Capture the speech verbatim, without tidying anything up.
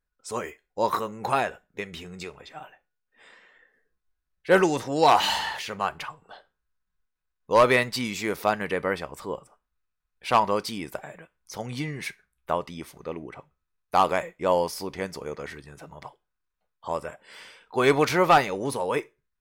所以我很快的便平静了下来。这路途啊是漫长的，我便继续翻着这本小册子，上头记载着从阴市到地府的路程，大概要四天左右的时间才能到。好在鬼不吃饭也无所谓，